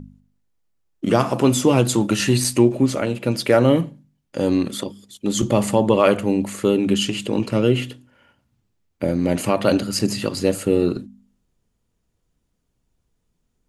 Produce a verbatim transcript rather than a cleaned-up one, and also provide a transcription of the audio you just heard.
Ja, ab und zu halt so Geschichtsdokus eigentlich ganz gerne. Ähm, ist auch eine super Vorbereitung für einen Geschichteunterricht. Ähm, mein Vater interessiert sich auch sehr für,